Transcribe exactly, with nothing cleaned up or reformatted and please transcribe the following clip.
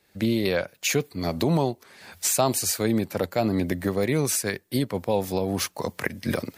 Бея что-то надумал, сам со своими тараканами договорился и попал в ловушку определенно.